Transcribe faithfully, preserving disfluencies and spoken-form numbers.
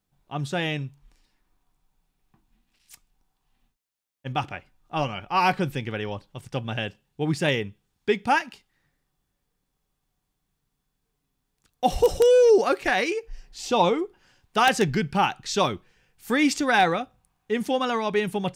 I'm saying Mbappe. I don't know. I, I couldn't think of anyone off the top of my head. What are we saying? Big pack? Oh, okay. So, that's a good pack. So, Freeze Torreira, Inform El Arabi, Inform